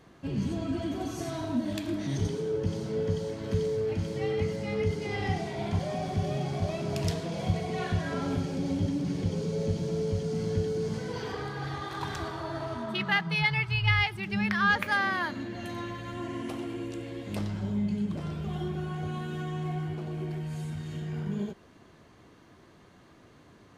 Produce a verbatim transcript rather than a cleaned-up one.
Keep up the energy, guys. You're doing awesome.